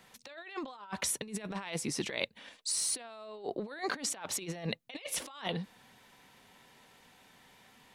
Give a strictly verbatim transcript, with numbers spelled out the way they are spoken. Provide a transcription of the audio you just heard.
third in blocks, and he's got the highest usage rate. So we're in Kristaps season, and it's fun.